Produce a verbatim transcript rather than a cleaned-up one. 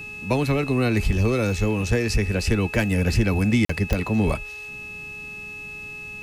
Vamos a hablar con una legisladora de la Ciudad de Buenos Aires, es Graciela Ocaña. Graciela, buen día, ¿qué tal? ¿Cómo va?